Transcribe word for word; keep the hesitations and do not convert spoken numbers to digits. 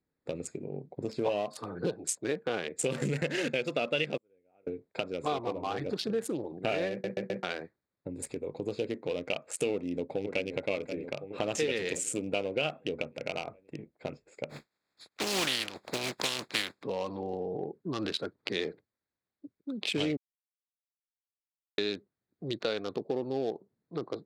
たんですけど、今年はそうなんですね。はい。そうですね。ちょっと当たり外れがある感じなんですけど、まあまあ毎年ですもんね。はい。はい。なんですけど、今年は結構なんかストーリーの根幹に関わるというか、話がちょっと進んだのが良かったかなっていう感じですかね。ストーリーの根幹っていうと、あの、何でしたっけ、主人公みたいなところの、なんか